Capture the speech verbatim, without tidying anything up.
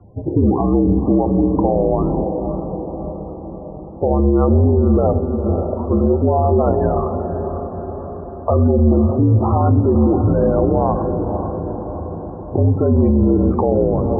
ผู้อารมณ์ตัวมังกรตอนนี้มีแบบเขาเรียกว่าอะไรอ่ะอารมณ์มันพุ่งพล่านไปหมดแล้วว่าต้องใจเย็นๆก่อน